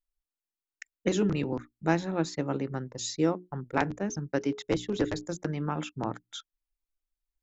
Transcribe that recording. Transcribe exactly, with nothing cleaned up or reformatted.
És omnívor: basa la seva alimentació en plantes, en petits peixos i restes d'animals morts.